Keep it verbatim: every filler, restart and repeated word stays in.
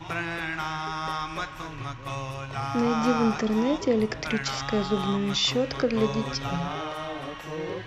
найди в интернете электрическая зубная щетка для детей.